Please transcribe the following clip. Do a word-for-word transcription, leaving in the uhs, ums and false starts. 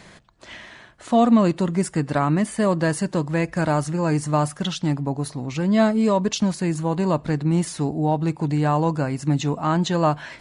Forma liturgijske drame se od desetog veka razvila iz vaskršnjeg bogosluženja i obično se izvodila pred misu u obliku dijaloga između anđela